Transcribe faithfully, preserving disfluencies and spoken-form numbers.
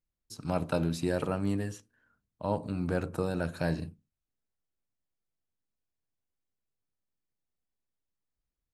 Marta Lucía Ramírez o Humberto de la Calle.